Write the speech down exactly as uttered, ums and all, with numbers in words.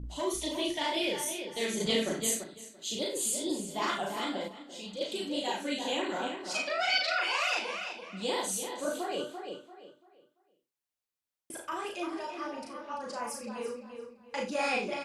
supposed to think that is. There's a difference. She didn't seem that offended. She did give me that free camera. She threw it at your head! Yes, yes, for free. I ended up having to apologize for you again.